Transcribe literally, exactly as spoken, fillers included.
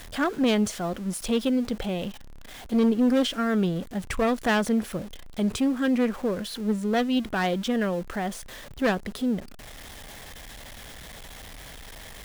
Count Mansfeld was taken into pay, and an English army of twelve thousand foot and two hundred horse was levied by a general press throughout the kingdom.